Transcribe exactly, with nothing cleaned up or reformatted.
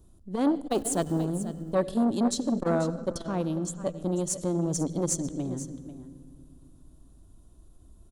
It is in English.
Then, quite suddenly, there came into the burrow the tidings that Phineas Finn was an innocent man.